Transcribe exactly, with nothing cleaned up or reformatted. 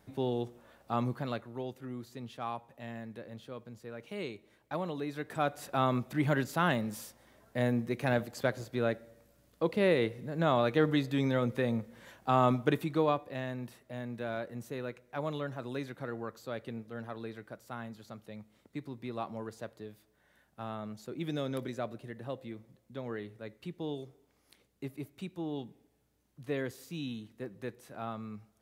People um, who kind of like roll through SynShop and and show up and say like, hey, I want to laser cut um, three hundred signs, and they kind of expect us to be like, okay, no, like everybody's doing their own thing. Um, but if you go up and and uh, and say like, I want to learn how the laser cutter works, so I can learn how to laser cut signs or something, people would be a lot more receptive. Um, so even though nobody's obligated to help you, don't worry. Like people, if if people there see that that um,